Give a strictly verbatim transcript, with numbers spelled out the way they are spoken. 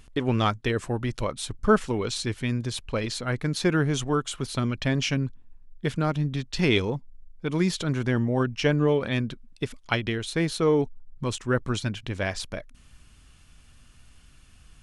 It will not therefore be thought superfluous if in this place I consider his works with some attention, if not in detail, at least under their more general and, if I dare say so, most representative aspect.